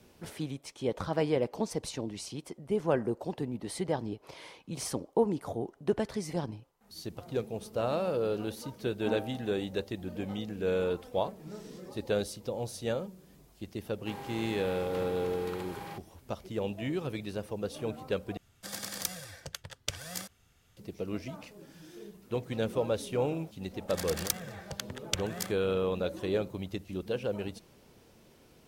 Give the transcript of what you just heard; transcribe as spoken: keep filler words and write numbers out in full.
Philippe, qui a travaillé à la conception du site, dévoile le contenu de ce dernier. Ils sont au micro de Patrice Vernet. C'est parti d'un constat. Le site de la ville, il datait de deux mille trois. C'était un site ancien qui était fabriqué euh, pour partie en dur, avec des informations qui étaient un peu... qui n'étaient pas logiques. Donc une information qui n'était pas bonne. Donc euh, on a créé un comité de pilotage à la mairie.